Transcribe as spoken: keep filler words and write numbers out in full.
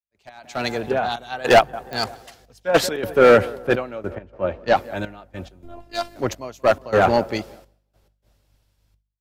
the cat trying to get a yeah. bat at it. Yeah. yeah. Especially if they're they don't know the pinch play. Yeah. And they're not pinching. Yeah. Which most rec players yeah. won't be.